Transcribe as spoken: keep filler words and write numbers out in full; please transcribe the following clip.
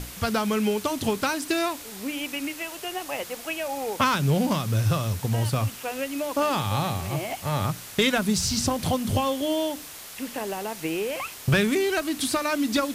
Madame, le montant, trop tard, cette heure? Oui, mais je vais vous donner un moyen, débrouillez-vous. Ah non, ah, ben, euh, comment ça? Ah, ah, ah, ah. Et il avait six cent trente-trois euros. Tout ça là, l'avait? Ben oui, il avait tout ça là, midi à